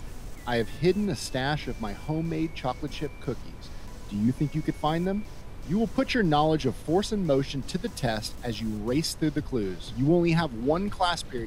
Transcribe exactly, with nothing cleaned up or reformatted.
I have hidden a stash of my homemade chocolate chip cookies. Do you think you could find them? You will put your knowledge of force and motion to the test as you race through the clues. You only have one class period